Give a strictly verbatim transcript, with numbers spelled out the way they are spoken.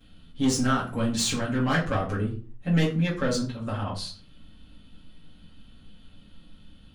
He is not going to surrender my property and make me a present of the house.